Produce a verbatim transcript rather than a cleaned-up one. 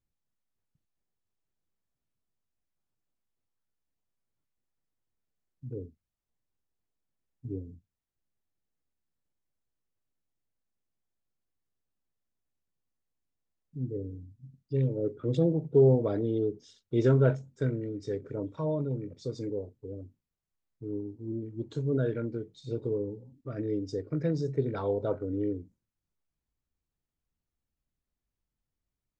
네, 예, 네. 이제 뭐 방송국도 많이 예전 같은 이제 그런 파워는 없어진 것 같고요. 그, 이 유튜브나 이런 데서도 많이 이제 콘텐츠들이 나오다 보니,